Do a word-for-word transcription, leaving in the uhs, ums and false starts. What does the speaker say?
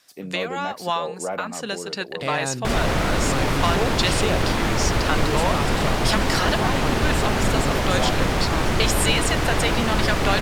Vera Wong's unsolicited advice for murderers von Jesse Q's Tantor. Ich habe gerade mal geprüft, ob es das auf Deutsch gibt. Ich sehe es jetzt tatsächlich noch nicht auf Deutsch.